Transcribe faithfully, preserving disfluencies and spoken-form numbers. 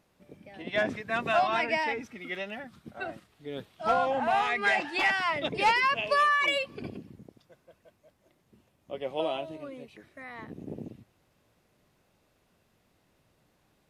Can you guys get down by the oh ladder, Chase? Can you get in there? All right, good. Oh, oh my, oh my God! God. Yeah, buddy! Okay, hold on. I'm taking a picture. Crap.